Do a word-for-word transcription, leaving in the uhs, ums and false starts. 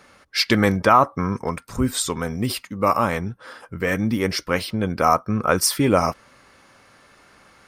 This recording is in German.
Stimmen Daten und Prüfsummen nicht überein, werden die entsprechenden Daten als fehlerhaft